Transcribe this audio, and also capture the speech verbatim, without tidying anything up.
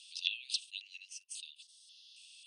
was always friendliness itself.